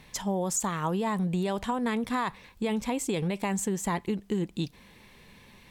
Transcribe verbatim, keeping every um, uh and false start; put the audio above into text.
โชว์สาวอย่างเดียวเท่านั้นค่ะยังใช้เสียงในการสื่อสารอื่นๆอีก